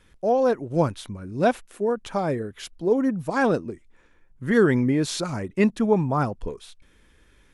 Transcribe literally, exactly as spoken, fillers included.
All at once, my left fore tire exploded violently, veering me aside into a milepost.